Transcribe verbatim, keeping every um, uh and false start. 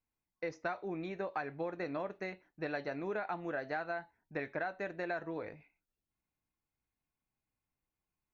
Está unido al borde norte de la llanura amurallada del cráter de la Rue.